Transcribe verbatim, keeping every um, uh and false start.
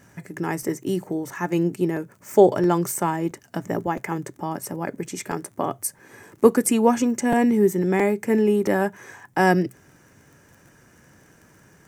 recognised as equals, having, you know, fought alongside of their white counterparts, their white British counterparts. Booker T. Washington, who is an American leader, um,